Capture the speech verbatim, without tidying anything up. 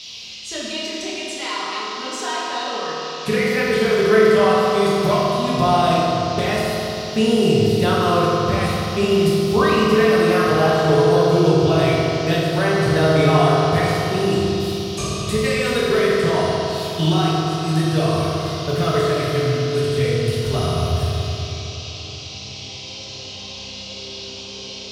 So get your tickets now at mosaic dot org. Today's episode of The Great Talk is brought to you by Best Fiends. Download Best Fiends free today on the Apple App Store or Google Play. That's friends without the R. Best Fiends. Today on The Great Talk, Light in the Dark, a conversation with James Cloud.